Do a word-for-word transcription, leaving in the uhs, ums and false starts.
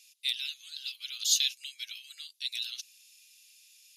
El álbum logró ser número uno en el Australia.